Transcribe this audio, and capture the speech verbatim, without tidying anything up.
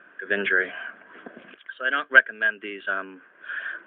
of injury. So I don't recommend these um,